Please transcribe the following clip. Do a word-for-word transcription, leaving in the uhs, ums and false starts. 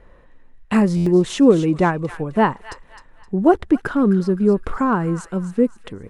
As you will surely die before that, what becomes of your prize of victory?